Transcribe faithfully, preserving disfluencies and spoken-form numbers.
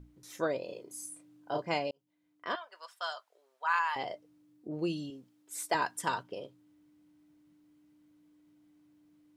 friends, okay? I don't give a fuck why we stop talking.